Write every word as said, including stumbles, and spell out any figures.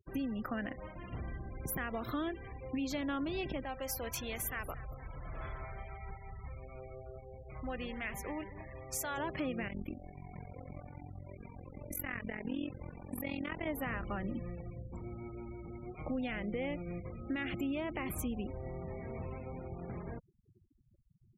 تقدیم میکنه. صباخوان، ویژه‌نامه کتاب صوتی صبا. مدیر مسئول سارا پیوندی. سردبیر زینب زرقانی. گوینده مهدیه بصیری.